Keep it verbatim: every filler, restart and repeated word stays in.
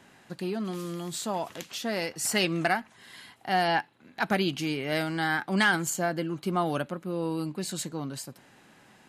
Perché io non, non so, c'è, sembra... Eh, a Parigi è una, un'ansia dell'ultima ora, proprio in questo secondo è stato.